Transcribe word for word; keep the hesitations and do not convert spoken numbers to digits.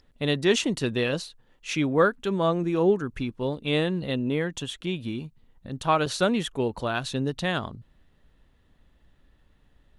In addition to this, she worked among the older people in and near Tuskegee and taught a Sunday school class in the town.